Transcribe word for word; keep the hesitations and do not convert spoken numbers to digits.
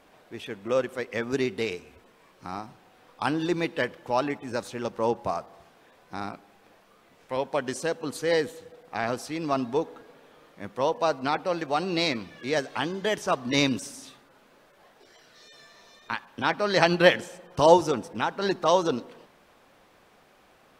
We should glorify every day. Uh, unlimited qualities of Srila Prabhupada. Uh, Prabhupada disciple says, I have seen one book, and Prabhupada not only one name, he has hundreds of names. Uh, not only hundreds, thousands, not only thousands.